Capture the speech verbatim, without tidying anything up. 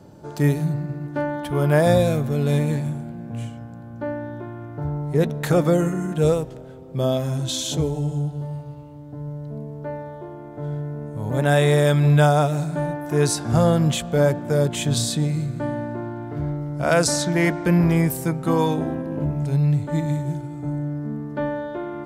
into an avalanche, it covered up my soul. When I am not this hunchback that you see, I sleep beneath the golden hill.